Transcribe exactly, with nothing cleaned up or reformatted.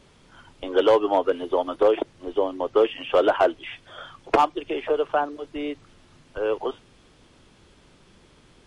انقلاب ما به نظام داشت نظام ما داشت انشالله حل میشه. خب همونطور که اشاره فرمودید